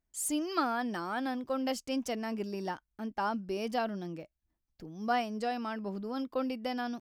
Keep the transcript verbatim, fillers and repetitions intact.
Cinema ನಾನ್ ಅನ್ಕೊಂಡಷ್ಟೇನ್ ಚೆನ್ನಾಗಿರ್ಲಿಲ್ಲ ಅಂತ ಬೇಜಾರು ನಂಗೆ. ತುಂಬಾ ಎಂಜಾಯ್ ಮಾಡ್ಬಹುದು ಅನ್ಕೊಂಡಿದ್ದೆ ನಾನು.